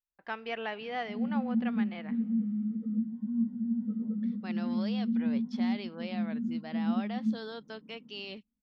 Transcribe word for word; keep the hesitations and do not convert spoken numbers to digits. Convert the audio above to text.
a cambiar la vida de una u otra manera. Bueno, voy a aprovechar y voy a participar. Ahora solo toca que